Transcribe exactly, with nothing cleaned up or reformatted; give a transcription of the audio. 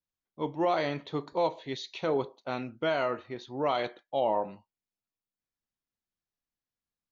O'Brien took off his coat and bared his right arm.